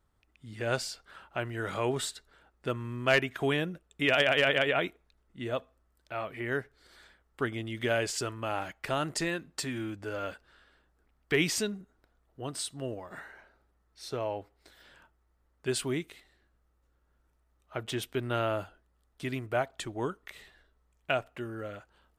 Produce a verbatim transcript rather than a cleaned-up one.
Yes, I'm your host, the Mighty Quinn. Yeah, yeah, yeah, yeah, yeah. Yep, out here, bringing you guys some uh, content to the basin once more. So, this week, I've just been uh, getting back to work after uh,